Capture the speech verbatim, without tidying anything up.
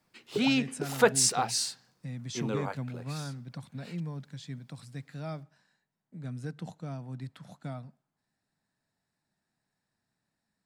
He fits us in the right place. בתוך תנאים מאוד קשים, בתוך שדה קרב, גם זה תוחקר ועוד יתוחקר.